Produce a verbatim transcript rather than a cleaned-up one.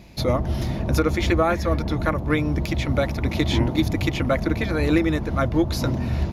So, and so the Fischli Walz wanted to kind of bring the kitchen back to the kitchen, mm. to give the kitchen back to the kitchen. They eliminated my books, and